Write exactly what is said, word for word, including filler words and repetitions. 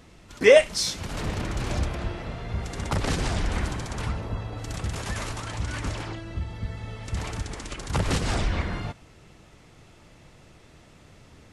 Bitch!